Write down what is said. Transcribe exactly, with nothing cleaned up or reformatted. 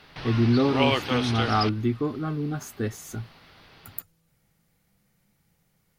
ed il loro stemma araldico la luna stessa.